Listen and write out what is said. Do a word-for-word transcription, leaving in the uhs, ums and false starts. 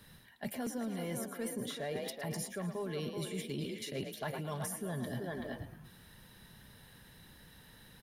A calzone is crescent-shaped and a stromboli is usually shaped like a long cylinder.